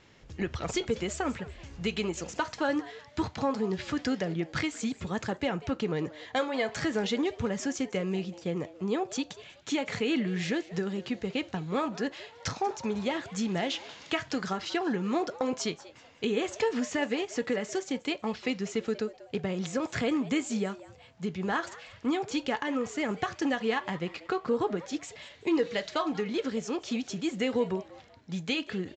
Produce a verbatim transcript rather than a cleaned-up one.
Le principe était simple, dégainer son smartphone pour prendre une photo d'un lieu précis pour attraper un Pokémon. Un moyen très ingénieux pour la société américaine Niantic qui a créé le jeu de récupérer pas moins de trente milliards d'images cartographiant le monde entier. Et est-ce que vous savez ce que la société en fait de ces photos? Eh ben, ils entraînent des I A. Début mars, Niantic a annoncé un partenariat avec Coco Robotics, une plateforme de livraison qui utilise des robots. L'idée est que